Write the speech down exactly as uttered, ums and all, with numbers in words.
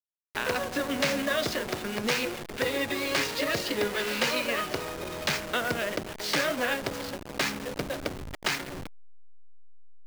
I don't need no symphony, baby, it's just you and me. Alright, so nice.